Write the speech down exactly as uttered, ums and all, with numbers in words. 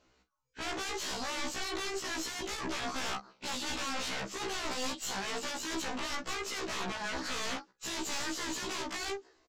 如果企业相关信息断掉后，必须到首次办理企业信息情况登记表的门行进行信息变更。